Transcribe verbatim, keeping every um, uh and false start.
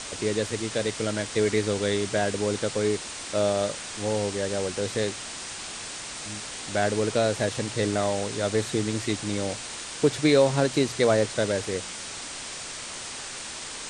होती है, जैसे कि करिकुलम एक्टिविटीज़ हो गई, बैट बॉल का कोई आ, वो हो गया, क्या बोलते हैं उसे, बैट बॉल का सेशन खेलना हो या फिर स्विमिंग सीखनी हो, कुछ भी हो, हर चीज़ के बाद एक्स्ट्रा पैसे।